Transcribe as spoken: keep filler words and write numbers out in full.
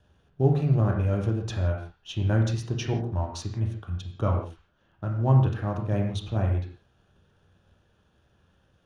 Walking lightly over the turf, she noticed the chalk mark significant of golf, and wondered how the game was played.